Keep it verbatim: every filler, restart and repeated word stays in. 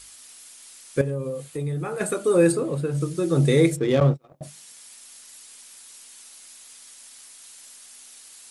Pero en el manga está todo eso, o sea, está todo el contexto ya avanzado.